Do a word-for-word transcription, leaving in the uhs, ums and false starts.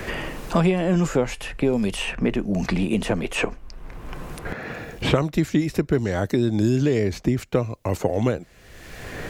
Og her er nu først Geomets med det ugentlige intermezzo. Som de fleste bemærkede, nedlagde stifter og formand